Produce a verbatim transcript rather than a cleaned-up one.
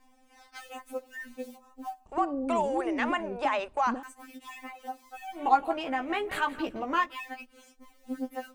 ว่ากรูเนี่ยนะมันใหญ่กว่าบอสคนนี้นะแม่งทำผิดมามาก